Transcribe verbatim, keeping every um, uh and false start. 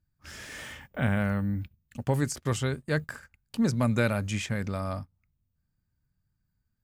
Um, opowiedz proszę, jak, kim jest Bandera dzisiaj dla